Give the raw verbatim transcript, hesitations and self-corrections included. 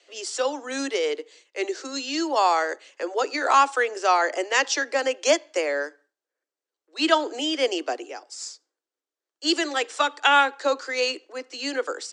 be so rooted in who you are and what your offerings are and that you're going to get there, we don't need anybody else. Even like fuck uh, co-create with the universe.